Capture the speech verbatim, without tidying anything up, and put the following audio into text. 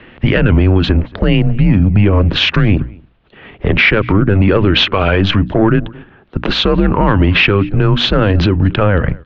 The enemy was in plain view beyond the stream, and Shepard and the other spies reported that the Southern Army showed no signs of retiring.